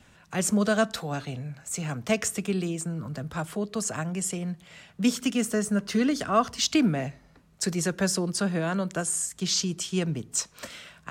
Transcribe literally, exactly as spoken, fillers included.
als Moderatorin. Sie haben Texte gelesen und ein paar Fotos angesehen. Wichtig ist es natürlich auch, die Stimme zu dieser Person zu hören und das geschieht hiermit.